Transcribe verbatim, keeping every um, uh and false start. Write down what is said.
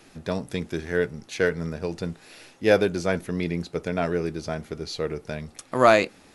I don't think the Sheraton, Sheraton and the Hilton, yeah, they're designed for meetings, but they're not really designed for this sort of thing. Right.